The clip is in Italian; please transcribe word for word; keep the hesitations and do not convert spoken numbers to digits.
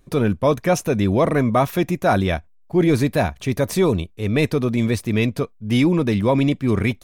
nel podcast di Warren Buffett Italia. Curiosità, citazioni e metodo di investimento di uno degli uomini più ricchi